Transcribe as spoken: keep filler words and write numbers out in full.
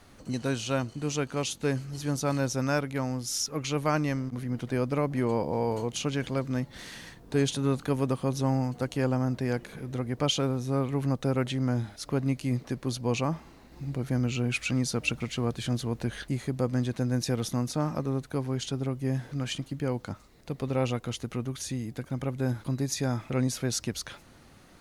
Nie dość, że duże koszty związane z energią, z ogrzewaniem, mówimy tutaj o drobiu, o, o trzodzie chlebnej, to jeszcze dodatkowo dochodzą takie elementy jak drogie pasze, zarówno te rodzime składniki typu zboża, bo wiemy, że już pszenica przekroczyła tysiąc złotych i chyba będzie tendencja rosnąca, a dodatkowo jeszcze drogie nośniki białka. To podraża koszty produkcji i tak naprawdę kondycja rolnictwa jest kiepska.